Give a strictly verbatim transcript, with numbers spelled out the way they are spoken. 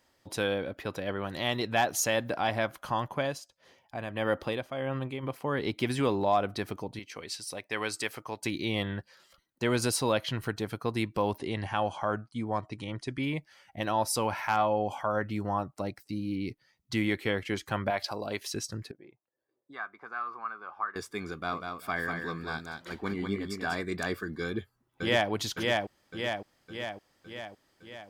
to appeal to everyone. And that said, I have Conquest, and I've never played a Fire Emblem game before. It gives you a lot of difficulty choices. Like there was difficulty in, there was a selection for difficulty both in how hard you want the game to be, and also how hard you want like the do your characters come back to life system to be. Yeah, because that was one of the hardest things about, about Fire, Fire Emblem. That, that like when your when units, units die, they die for good. Yeah, which is yeah, yeah, yeah, yeah, yeah,